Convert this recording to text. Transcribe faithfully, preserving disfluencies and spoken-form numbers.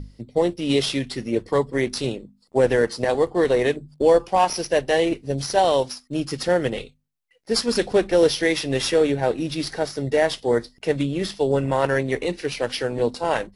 and point the issue to the appropriate team, whether it's network related or a process that they themselves need to terminate. This was a quick illustration to show you how E G's custom dashboards can be useful when monitoring your infrastructure in real time,